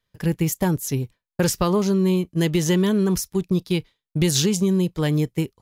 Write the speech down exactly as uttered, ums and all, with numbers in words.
закрытой станции, расположенной на безымянном спутнике безжизненной планеты